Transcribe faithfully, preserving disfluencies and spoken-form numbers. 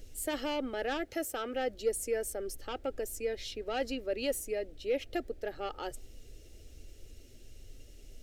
सः मराठसाम्राज्यस्य संस्थापकस्य शिवाजीवर्यस्य ज्येष्ठपुत्रः आसीत्।